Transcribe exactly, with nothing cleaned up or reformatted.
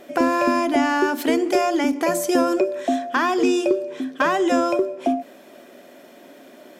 Para frente a la estación, Ali, aló.